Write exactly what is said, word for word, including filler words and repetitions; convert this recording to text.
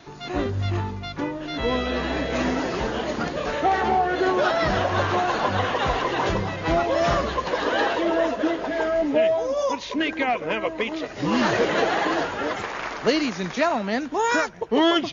Let's sneak out and have a pizza. Ladies and gentlemen... What?